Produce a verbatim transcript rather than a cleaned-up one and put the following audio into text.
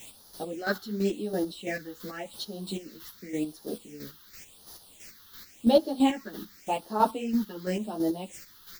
I would love to meet you and share this life-changing experience with you. Make it happen by copying the link on the next